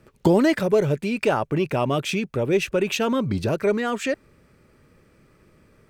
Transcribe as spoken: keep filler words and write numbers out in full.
કોને ખબર હતી કે આપણી કામાક્ષી પ્રવેશ પરીક્ષામાં બીજા ક્રમે આવશે?